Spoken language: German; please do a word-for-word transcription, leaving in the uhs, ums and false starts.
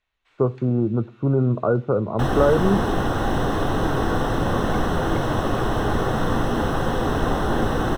dass sie mit zunehmendem Alter im Amt bleiben.